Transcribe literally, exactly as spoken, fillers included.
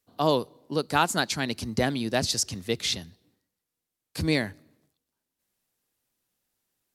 Oh, look, God's not trying to condemn you. That's just conviction. Come here.